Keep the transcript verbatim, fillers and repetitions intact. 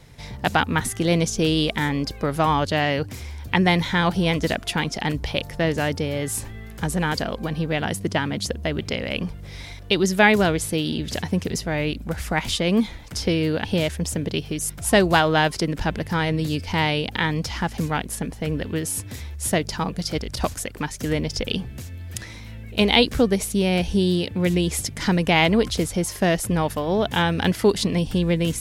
about masculinity and bravado, and then how he ended up trying to unpick those ideas as an adult when he realised the damage that they were doing. It was very well received. I think it was very refreshing to hear from somebody who's so well loved in the public eye in the U K and have him write something that was so targeted at toxic masculinity. In April this year, he released Come Again, which is his first novel. Um, unfortunately, he released